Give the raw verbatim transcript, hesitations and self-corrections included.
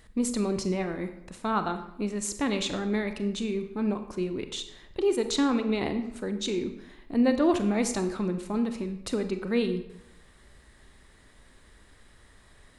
Mister Montenero, the father, is a Spanish or American Jew, I'm not clear which, but he's a charming man for a Jew, and the daughter most uncommon fond of him, to a degree.